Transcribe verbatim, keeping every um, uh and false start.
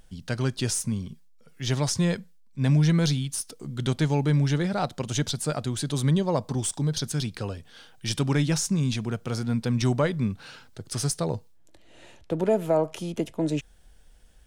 takhle těsný, že vlastně nemůžeme říct, kdo ty volby může vyhrát, protože přece, a ty už si to zmiňovala, průzkumy přece říkali, že to bude jasný, že bude prezidentem Joe Biden. Tak co se stalo? To bude velký teď konzistentní.